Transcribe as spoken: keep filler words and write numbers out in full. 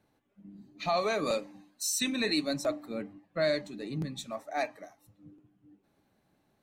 However, similar events occurred prior to the invention of aircraft.